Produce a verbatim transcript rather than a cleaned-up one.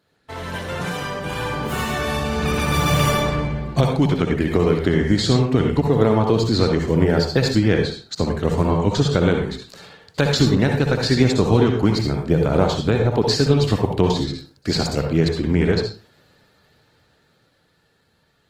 Ακούτε το κεντρικό δελτίο ειδήσεων του ελληνικού προγράμματος της ραδιοφωνίας ες μπι ες. Στο μικρόφωνο ο Ξοσκαλέμης. Τα χριστουγεννιάτικα ταξίδια στο βόρειο Queensland διαταράσσονται από τις έντονες βροχοπτώσεις, τις αστραπιαίες πλημμύρες